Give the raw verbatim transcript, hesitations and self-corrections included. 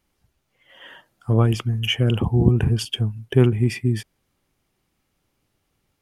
A wise man shall hold his tongue till he sees it.